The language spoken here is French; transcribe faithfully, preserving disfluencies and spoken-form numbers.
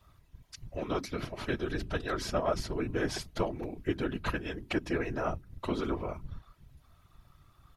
On note le forfait de l'Espagnole Sara Sorribes Tormo et de l'Ukrainienne Kateryna Kozlova.